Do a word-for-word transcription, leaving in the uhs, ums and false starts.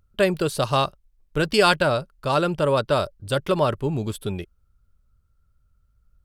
టైమ్తో సహా, ప్రతి ఆట కాలం తర్వాత జట్ల మార్పు ముగుస్తుంది.